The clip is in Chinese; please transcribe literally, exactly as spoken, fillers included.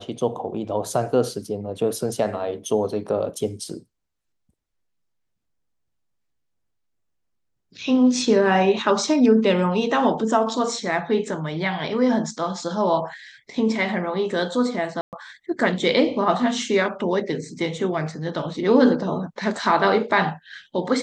去做口译，然后三个时间呢就剩下拿来做这个兼职。听起来好像有点容易，但我不知道做起来会怎么样啊。因为很多时候哦，听起来很容易，可是做起来的时候就感觉，诶，我好像需要多一点时间去完成这东西。又或者它它卡到一半，我不想